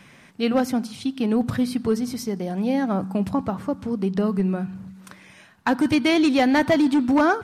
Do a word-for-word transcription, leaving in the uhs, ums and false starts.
Les lois scientifiques et nos présupposés sur ces dernières qu'on prend parfois pour des dogmes. À côté d'elle, il y a Nathalie Dubois,